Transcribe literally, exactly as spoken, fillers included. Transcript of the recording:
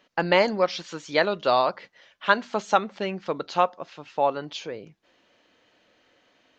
A man watches his yellow dog hunt for something from the top of a fallen tree.